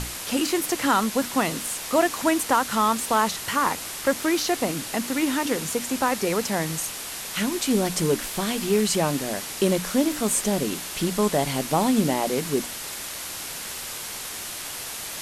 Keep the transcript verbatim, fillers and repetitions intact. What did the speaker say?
Occasions to come with Quince. Go to quince.com slash pack for free shipping and three sixty-five day returns. How would you like to look five years younger? In a clinical study, people that had volume added with